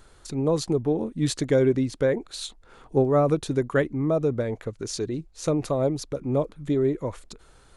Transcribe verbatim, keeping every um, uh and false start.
Nosnabor used to go to these banks, or rather to the great mother bank of the city, sometimes but not very often.